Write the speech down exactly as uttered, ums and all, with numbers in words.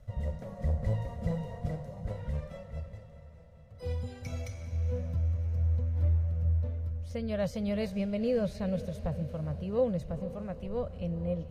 Señoras, señores, bienvenidos a nuestro espacio informativo, un espacio informativo en el